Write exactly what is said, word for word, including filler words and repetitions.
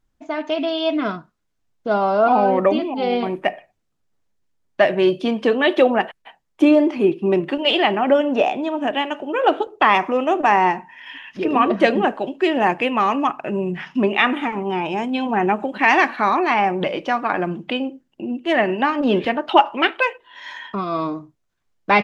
Sao cháy đen à? Trời ơi, Ồ tiếc đúng ghê. rồi, tại, tại vì chiên trứng nói chung là chiên thì mình cứ nghĩ là nó đơn giản nhưng mà thật ra nó cũng rất là phức tạp luôn đó bà. Cái Dữ món trứng vậy. là cũng kia là cái món mà ừ, mình ăn hàng ngày á, nhưng mà nó cũng khá là khó làm để cho gọi là một cái cái là nó nhìn cho nó thuận mắt á. Ờ, bà